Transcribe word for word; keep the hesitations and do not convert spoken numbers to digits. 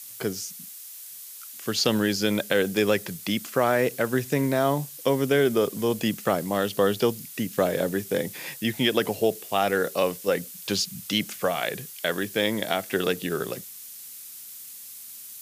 because for some reason they like to deep fry everything now over there. They'll deep fry Mars bars. They'll deep fry everything. You can get like a whole platter of like just deep fried everything after like you're like